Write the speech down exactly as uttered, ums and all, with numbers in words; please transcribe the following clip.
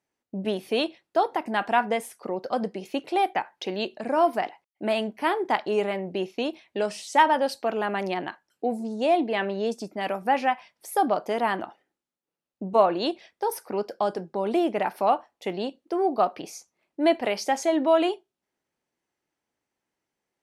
Bici to tak naprawdę skrót od bicicleta, czyli rower. Me encanta ir en bici los sábados por la mañana. Uwielbiam jeździć na rowerze w soboty rano. Boli to skrót od bolígrafo, czyli długopis. ¿Me prestas el boli?